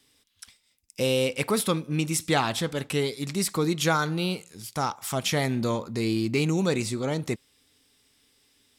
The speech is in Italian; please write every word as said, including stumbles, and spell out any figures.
E, e questo mi dispiace perché il disco di Gianni sta facendo dei, dei numeri sicuramente